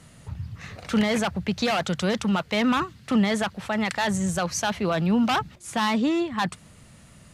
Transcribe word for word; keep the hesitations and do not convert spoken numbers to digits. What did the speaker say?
Tunaweza kupikia watoto wetu mapema, tunaweza kufanya kazi za usafi wa nyumba. Saa hii hatu